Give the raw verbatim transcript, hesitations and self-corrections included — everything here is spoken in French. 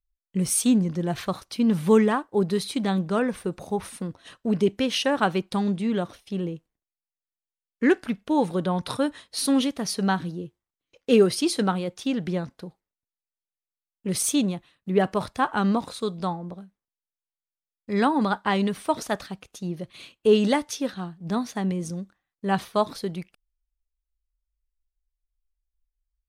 Le signe de la fortune vola au-dessus d'un golfe profond, où des pêcheurs avaient tendu leurs filets. Le plus pauvre d'entre eux songeait à se marier, et aussi se maria-t-il bientôt. Le cygne lui apporta un morceau d'ambre. L'ambre a une force attractive, et il attira dans sa maison la force du